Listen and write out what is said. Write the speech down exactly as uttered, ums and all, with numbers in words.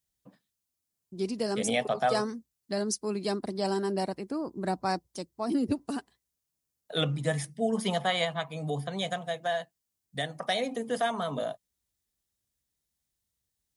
Jadi dalam Jadi sepuluh total, jam dalam sepuluh jam perjalanan darat itu berapa checkpoint itu, Pak? Lebih dari sepuluh seingat saya, saking bosannya kan kita. Dan pertanyaan itu, itu sama, Mbak.